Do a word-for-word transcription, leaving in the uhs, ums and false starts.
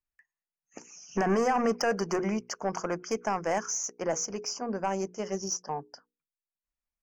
La meilleure méthode de lutte contre le piétin verse est la sélection de variétés résistantes.